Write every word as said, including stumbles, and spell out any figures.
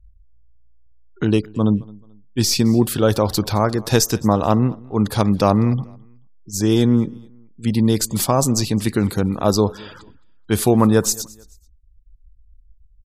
legt man ein bisschen Mut vielleicht auch zutage, testet mal an und kann dann sehen, wie die nächsten Phasen sich entwickeln können. Also bevor man jetzt